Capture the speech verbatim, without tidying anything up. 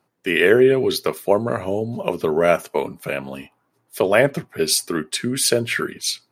The area was the former home of the Rathbone family, philanthropists through two centuries.